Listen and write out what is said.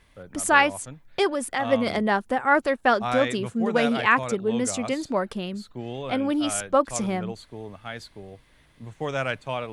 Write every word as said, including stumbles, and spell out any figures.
but Besides, not very often. It was evident um, enough that Arthur felt guilty I, from the way that, he I acted when Mister Dinsmore came, and, and when he spoke to him. Middle school and high school. Before that, I taught at